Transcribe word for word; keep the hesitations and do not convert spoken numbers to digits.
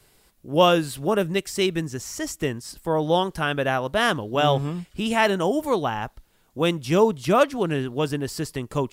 was one of Nick Saban's assistants for a long time at Alabama. Well, mm-hmm. he had an overlap when Joe Judge was an assistant coach